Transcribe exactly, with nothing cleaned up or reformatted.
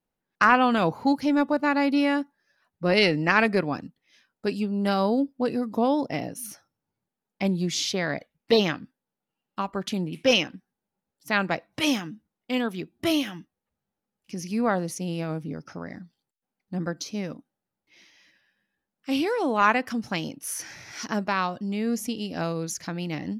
I don't know who came up with that idea, but it is not a good one. But you know what your goal is and you share it. Bam. Opportunity. Bam. Soundbite. Bam. Interview. Bam. Because you are the C E O of your career. Number two, I hear a lot of complaints about new C E Os coming in